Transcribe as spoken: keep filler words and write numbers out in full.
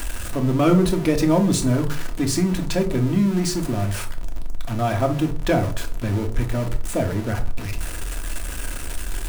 From the moment of getting on the snow, they seemed to take a new lease of life, and I haven't a doubt they will pick up very rapidly.